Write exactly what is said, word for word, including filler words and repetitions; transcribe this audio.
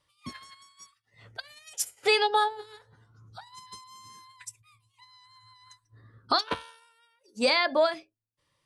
Cinema. Oh, yeah, boy.